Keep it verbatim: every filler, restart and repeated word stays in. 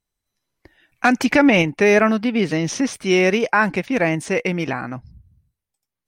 Anticamente erano divise in sestieri anche Firenze e Milano.